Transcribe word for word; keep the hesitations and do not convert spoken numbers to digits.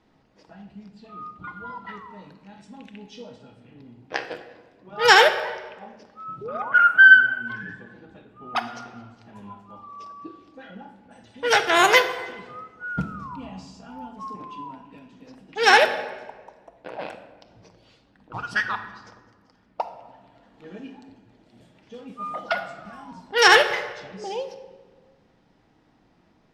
Thank you too. What do you think? Now it's multiple choice, don't you? Well, I'm, I'm Yes, I rather thought you weren't going to go for the Hello? One second. You ready? Johnny for four thousand pounds. Hello? Chase.